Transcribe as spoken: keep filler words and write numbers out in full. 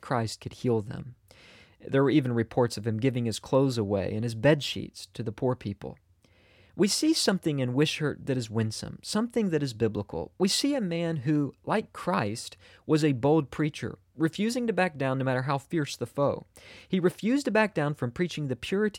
Christ could heal them. There were even reports of him giving his clothes away and his bed sheets to the poor people. We see something in Wishart that is winsome, something that is biblical. We see a man who, like Christ, was a bold preacher, refusing to back down no matter how fierce the foe. He refused to back down from preaching the purity